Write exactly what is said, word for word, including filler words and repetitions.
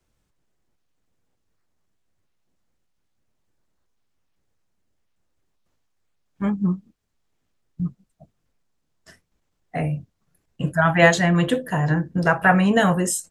Uhum. É. Então a viagem é muito cara. Não dá para mim, não, viu?